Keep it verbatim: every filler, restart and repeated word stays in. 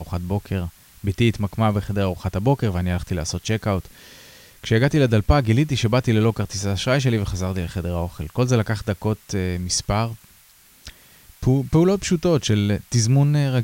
ארוחת בוקר. ביתי התמקמה בחדר ארוחת הבוקר ואני הלכתי לעשות צ'ק-אוט. כשהגעתי לדלפה גיליתי שבאתי ללא כרטיס האשראי שלי וחזרתי לחדר האוכל. כל זה לקח דקות uh, מספר. פעולות פשוטות של תזמון